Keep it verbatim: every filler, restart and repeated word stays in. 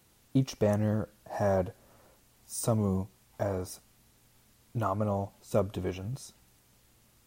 Each banner had samu as nominal subdivisions.